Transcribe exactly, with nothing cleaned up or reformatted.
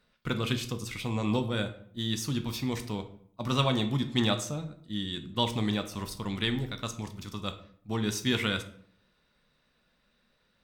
предложить что-то совершенно новое. И судя по всему, что образование будет меняться и должно меняться уже в скором времени, как раз может быть вот это более свежее